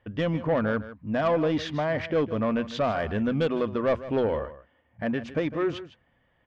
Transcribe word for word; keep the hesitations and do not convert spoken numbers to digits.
The dim corner now lay smashed open on its side in the middle of the rough floor, and its papers,